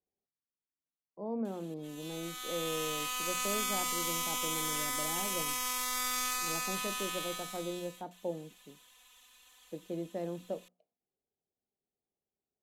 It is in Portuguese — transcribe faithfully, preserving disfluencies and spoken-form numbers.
Ô, meu amigo, mas, eh, se você já apresentar pra Ana Maria Braga, ela com certeza vai estar fazendo essa ponte, porque eles eram tão